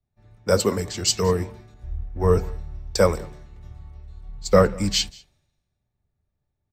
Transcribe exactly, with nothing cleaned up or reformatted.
That's what makes your story worth telling. Start each